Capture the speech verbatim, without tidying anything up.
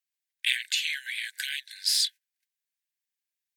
Interior guidance.